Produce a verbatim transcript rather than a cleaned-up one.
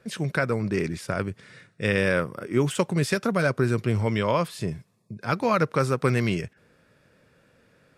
com cada um deles, sabe? É, eu só comecei a trabalhar, por exemplo, em home office agora, por causa da pandemia.